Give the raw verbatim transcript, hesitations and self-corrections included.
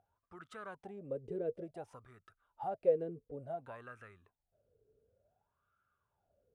पुढच्या रात्री मध्यरात्रीच्या सभेत हा कॅनन पुन्हा गायला जाईल.